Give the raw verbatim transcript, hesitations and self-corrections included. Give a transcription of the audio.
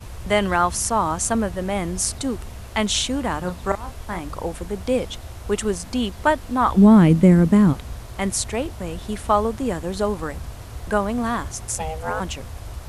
Then Ralph saw some of the men stoop and shoot out a broad plank over the ditch, which was deep but not wide thereabout, and straightway he followed the others over it, going last, save Roger.